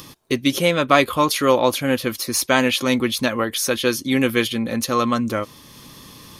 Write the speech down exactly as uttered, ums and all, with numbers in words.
It became a bicultural alternative to Spanish-language networks such as Univision and Telemundo.